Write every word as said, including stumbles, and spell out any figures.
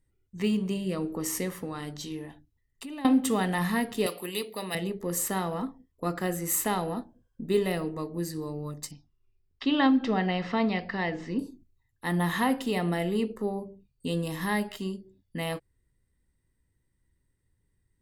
dhidi ya ukosefu wa ajira. Kila mtu ana haki ya kulipwa malipo sawa kwa kazi sawa bila ya ubaguzi wowote. Kila mtu anayefanya kazi ana haki ya malipo yenye haki na ya